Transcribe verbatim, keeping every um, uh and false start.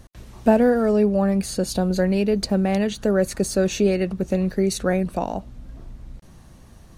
Better early warning systems are needed to manage the risk associated with increased rainfall.